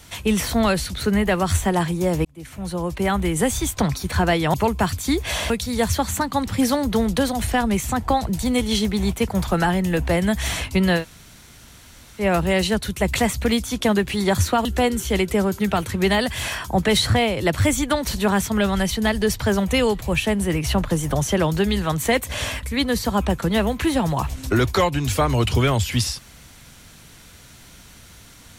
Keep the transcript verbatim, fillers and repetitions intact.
Ils sont soupçonnés d'avoir salarié avec des fonds européens des assistants qui travaillaient pour le parti. Requis hier soir cinq ans de prison, dont deux ans ferme et cinq ans d'inéligibilité contre Marine Le Pen. Une fait réagir toute la classe politique hein, depuis hier soir. Le Pen, si elle était retenue par le tribunal, empêcherait la présidente du Rassemblement national de se présenter aux prochaines élections présidentielles en deux mille vingt-sept. Lui ne sera pas connu avant plusieurs mois. Le corps d'une femme retrouvé en Suisse.